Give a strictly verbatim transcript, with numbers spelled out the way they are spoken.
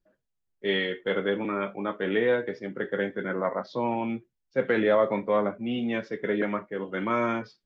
eh, perder una, una pelea, que siempre creen tener la razón, se peleaba con todas las niñas, se creía más que los demás,